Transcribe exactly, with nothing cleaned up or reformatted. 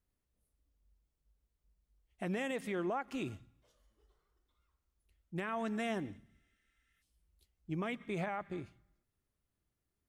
And then if you're lucky, now and then, you might be happy